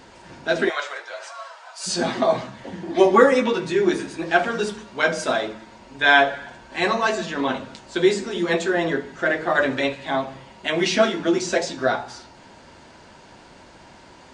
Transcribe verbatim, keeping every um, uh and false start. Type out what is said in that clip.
That's pretty much what it does. So what we're able to do is it's an effortless website that analyzes your money. So basically you enter in your credit card and bank account, and we show you really sexy graphs.